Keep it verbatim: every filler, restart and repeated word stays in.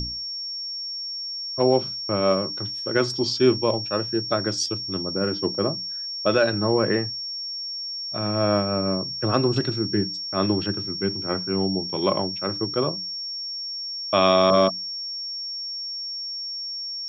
هو في كان في اجازه الصيف بقى ومش عارف ايه بتاع اجازه الصيف من المدارس وكده. بدا ان هو ايه، آه كان عنده مشاكل في البيت، كان عنده مشاكل في البيت ومش عارف ايه، وامه مطلقه ومش عارف ايه وكده. ف